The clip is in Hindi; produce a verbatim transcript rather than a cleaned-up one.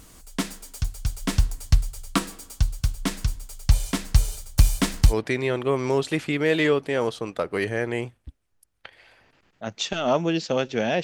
होती नहीं है उनको, मोस्टली फीमेल ही होती हैं, वो सुनता कोई है नहीं। अच्छा, अब मुझे समझ में आया,